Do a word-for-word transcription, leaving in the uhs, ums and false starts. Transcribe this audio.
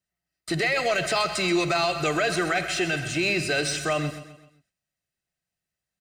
Today I want to talk to you about the resurrection of Jesus from